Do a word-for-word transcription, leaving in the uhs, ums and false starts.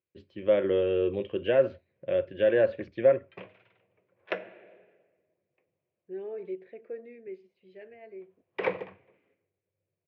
Festival euh, Montreux Jazz. Euh, t'es déjà allé à ce festival? Non, il est très connu, mais j'y suis jamais allée.